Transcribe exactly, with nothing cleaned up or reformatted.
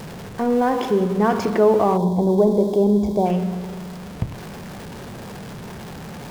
Unlucky not to go on and win the game today.